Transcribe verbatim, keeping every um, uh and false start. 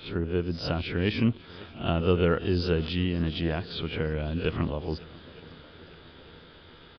sort of vivid saturation, uh, though there is a G and a G X, which are uh, different levels.